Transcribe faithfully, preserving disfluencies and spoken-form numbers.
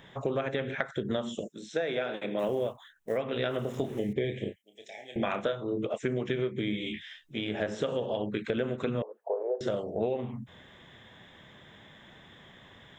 كل واحد يعمل حاجته بنفسه، إزاي يعني؟ ما هو الراجل يعني بيخرج من بيته وبيتعامل مع ده وبيبقى في مدير بي بيهزّقه أو بيكلمه كلمة مش كويسة وهو